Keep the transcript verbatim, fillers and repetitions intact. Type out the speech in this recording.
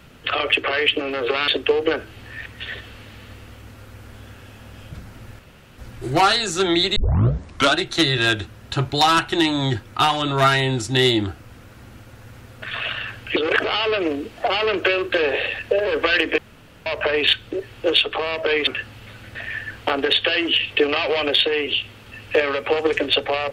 Occupation as well in Dublin. Why is the media dedicated to blackening Alan Ryan's name? Alan, Alan built a, a very big support base, a support base, and the state do not want to see a Republican support